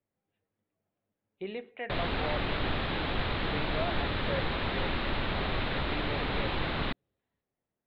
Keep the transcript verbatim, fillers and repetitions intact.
He lifted her warm finger and said, "Yes, be very careful."